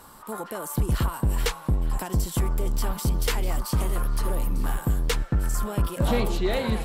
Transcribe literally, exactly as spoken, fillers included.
보고 배워 sweetheart 가르쳐줄 때 정신 차려 제대로 들어 임마. Gente, é isso.